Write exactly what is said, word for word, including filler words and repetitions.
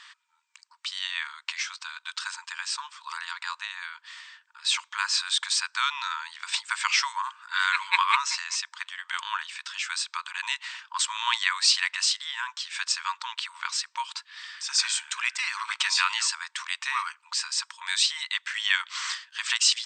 goupiller euh, quelque chose de, de très intéressant. Il faudra aller regarder euh, sur place ce que ça donne. Il va, il va faire chaud, hein. Euh, le Romarin, c'est près du Luberon, là il fait très chaud à cette période de l'année. En ce moment, il y a aussi la Gacilly, hein, qui fête ses vingt ans, qui a ouvert ses portes. Ça c'est euh, tout l'été. Hein, le week-end dernier, ça va être tout l'été, ouais, ouais. Donc ça, ça promet aussi. Et puis, euh, réflexivité.